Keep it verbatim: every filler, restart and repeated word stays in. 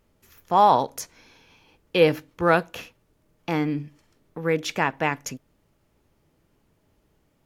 fault if Brooke and Ridge got back together.